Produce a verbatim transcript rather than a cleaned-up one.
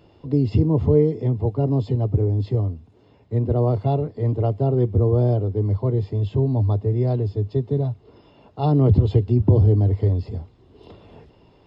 Lo que hicimos fue enfocarnos en la prevención, en trabajar, en tratar de proveer de mejores insumos, materiales, etcétera, a nuestros equipos de emergencia.